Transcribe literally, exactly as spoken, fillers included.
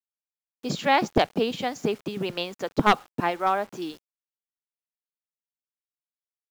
He stressed that patient safety remains the top priority.